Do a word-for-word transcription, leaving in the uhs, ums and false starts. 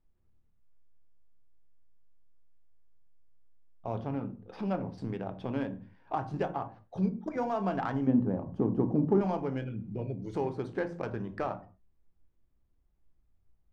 어, 저는 상관이 없습니다. 저는 아 진짜 아 공포 영화만 아니면 돼요. 저, 저 공포 영화 보면은 너무 무서워서 스트레스 받으니까